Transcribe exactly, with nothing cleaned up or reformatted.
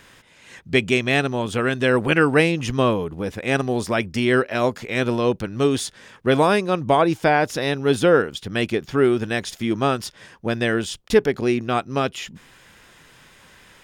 Big game animals are in their winter range mode, with animals like deer, elk, antelope, and moose relying on body fats and reserves to make it through the next few months when there's typically not much